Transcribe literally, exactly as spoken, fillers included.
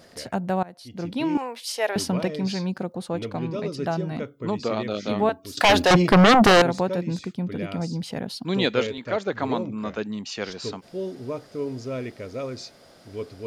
отдавать другим сервисам, таким же микрокусочкам эти данные. Ну да, да, да. И вот каждая команда работает над каким-то таким одним сервисом. Ну нет, даже не каждая команда над одним сервисом. Пол в актовом зале, казалось, вот-вот